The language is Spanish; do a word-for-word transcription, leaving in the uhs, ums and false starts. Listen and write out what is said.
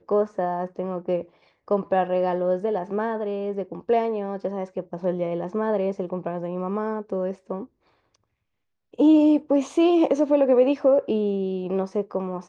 cosas, tengo que comprar regalos de las madres, de cumpleaños, ya sabes que pasó el Día de las Madres, el cumpleaños de mi mamá, todo esto. Y pues sí, eso fue lo que me dijo y no sé cómo